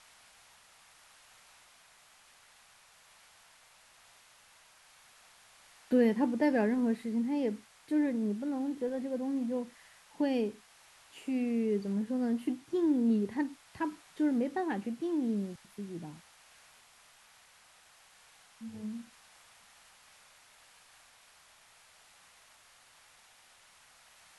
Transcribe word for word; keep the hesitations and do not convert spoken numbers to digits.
对，它不代表任何事情，它也就是你不能觉得这个东西就会去怎么说呢？去定义它，它就是没办法去定义你自己的。嗯，